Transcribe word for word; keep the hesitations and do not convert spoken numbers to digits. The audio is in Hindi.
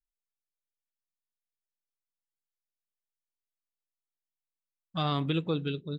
हाँ बिल्कुल बिल्कुल।